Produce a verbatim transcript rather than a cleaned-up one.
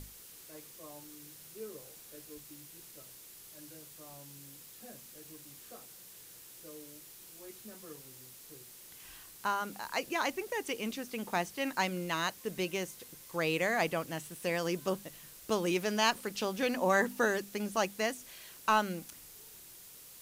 Like from zero, that will be distance, and then from ten, that will be trust. So which number will you choose? Um, I, yeah, I think that's an interesting question. I'm not the biggest grader. I don't necessarily be- believe in that for children or for things like this. Um,